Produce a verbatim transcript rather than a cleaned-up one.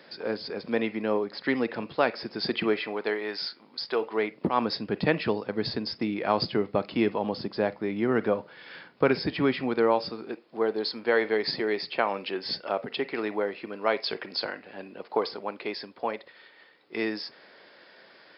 as, as many of you know, extremely complex. It's a situation where there is still great promise and potential ever since the ouster of Bakiev almost exactly a year ago. But a situation where there also where there's some very, very serious challenges, uh, particularly where human rights are concerned. And of course, the one case in point is